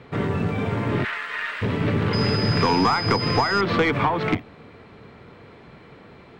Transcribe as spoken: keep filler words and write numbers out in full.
The lack of fire-safe housekeeping.